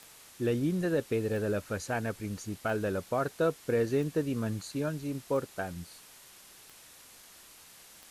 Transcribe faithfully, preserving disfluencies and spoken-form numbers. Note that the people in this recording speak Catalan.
La llinda de pedra de la façana principal de la porta presenta dimensions importants.